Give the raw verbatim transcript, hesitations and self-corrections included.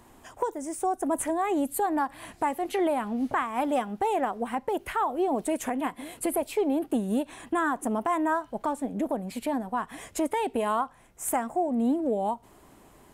或者是说怎么陈阿姨赚了百分之两百两倍了，我还被套，因为我追传产，所以在去年底，那怎么办呢？我告诉你，如果您是这样的话，只代表散户你我